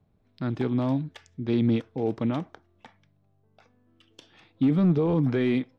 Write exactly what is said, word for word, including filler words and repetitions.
until now. They may open up. Even though they